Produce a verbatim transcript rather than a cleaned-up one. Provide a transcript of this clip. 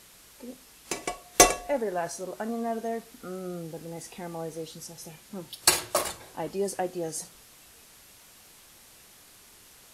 Every last little onion out of there. Mmm, but a nice caramelization sauce there. Hmm. Ideas, ideas.